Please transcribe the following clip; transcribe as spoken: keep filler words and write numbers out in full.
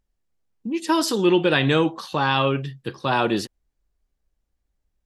Can you tell us a little bit? I know cloud, the cloud is